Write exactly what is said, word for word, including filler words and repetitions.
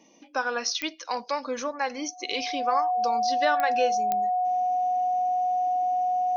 par la suite en tant que journaliste et écrivain dans divers magazines.